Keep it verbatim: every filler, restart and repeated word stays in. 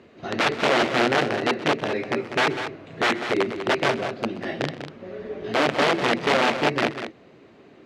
भाजप वाटाणा भाजपचे कार्यकर्ते भेटतील हे काही बातमी नाही आणि ते त्याच्या वाटेत